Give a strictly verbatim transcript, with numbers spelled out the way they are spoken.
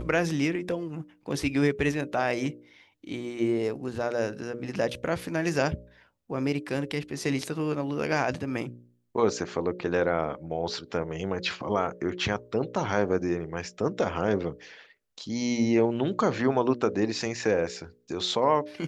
brasileiro, então conseguiu representar aí e usar da- das habilidades para finalizar o americano, que é especialista do- na luta agarrada também. Pô, você falou que ele era monstro também, mas te falar, eu tinha tanta raiva dele, mas tanta raiva, que eu nunca vi uma luta dele sem ser essa. Eu só